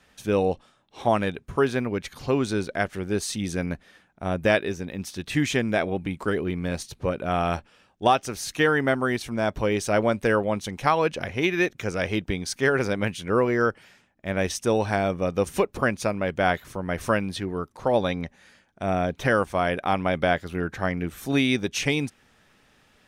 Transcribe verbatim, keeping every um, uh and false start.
Knoxville Haunted Prison, which closes after this season. Uh, that is an institution that will be greatly missed, but uh, lots of scary memories from that place. I went there once in college. I hated it because I hate being scared, as I mentioned earlier, and I still have uh, the footprints on my back from my friends who were crawling, uh, terrified on my back as we were trying to flee the chains